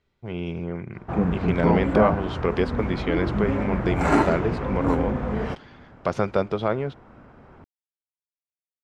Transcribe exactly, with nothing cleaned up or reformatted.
y, y finalmente bajo sus propias condiciones pues de inmortales como robot pasan tantos años